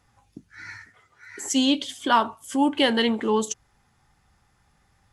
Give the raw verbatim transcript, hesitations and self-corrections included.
seed fruit के अंदर enclosed